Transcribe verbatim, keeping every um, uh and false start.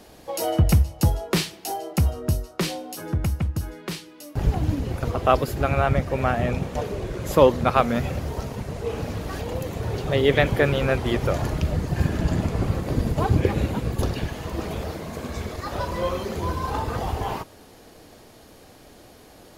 Kakatapos lang namin kumain. Solve na kami. May event kanina dito.